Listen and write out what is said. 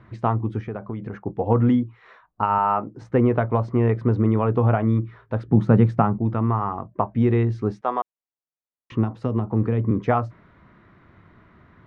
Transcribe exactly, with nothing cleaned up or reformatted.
stánku, což je takový trošku pohodlí. A stejně tak vlastně, jak jsme zmiňovali to hraní, tak spousta těch stánků tam má papíry s listama, napsat na konkrétní čas.